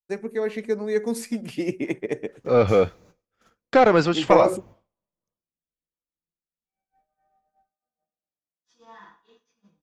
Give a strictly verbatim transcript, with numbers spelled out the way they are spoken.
porque eu achei que eu não ia conseguir. Aham. Uhum. Cara, mas vou te então, falar. Assim...